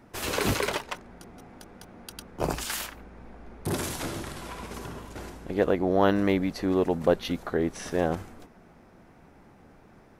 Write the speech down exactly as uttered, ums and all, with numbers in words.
I get like one, maybe two little butt cheek crates, yeah.